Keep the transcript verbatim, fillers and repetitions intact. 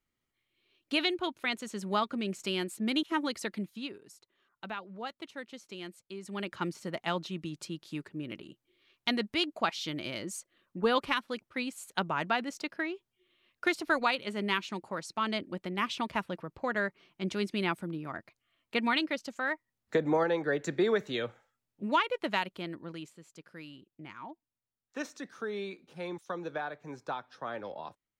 Given Pope Francis's welcoming stance, many Catholics are confused about what the Church's stance is when it comes to the L G B T Q community. And the big question is, will Catholic priests abide by this decree? Christopher White is a national correspondent with the National Catholic Reporter and joins me now from New York. Good morning, Christopher. Good morning. Great to be with you. Why did the Vatican release this decree now? This decree came from the Vatican's doctrinal office.